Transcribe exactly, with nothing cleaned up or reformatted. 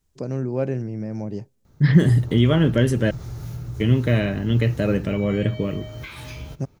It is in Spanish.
en un lugar en mi memoria. Igual me parece per- que nunca, nunca es tarde para volver a jugarlo.